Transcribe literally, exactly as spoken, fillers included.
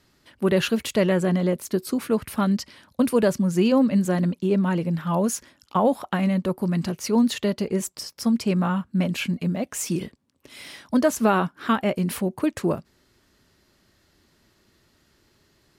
wo der Schriftsteller seine letzte Zuflucht fand und wo das Museum in seinem ehemaligen Haus auch eine Dokumentationsstätte ist zum Thema Menschen im Exil. Und das war H R Info Kultur.